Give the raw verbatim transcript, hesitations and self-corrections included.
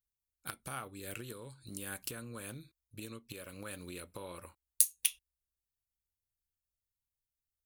apar wiye aryo nya ki angwen bino pyera angwen wiye aboro.